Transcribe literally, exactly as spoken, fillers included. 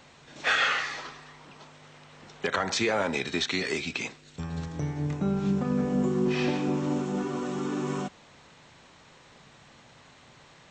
Jeg garanterer, Annette, det sker ikke igen.